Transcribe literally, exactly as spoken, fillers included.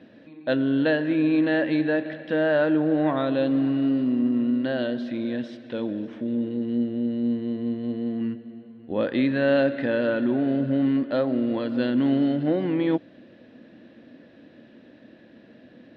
الذين إذا اكتالوا على الناس يستوفون وإذا كالوهم أو وزنوهم يخسرون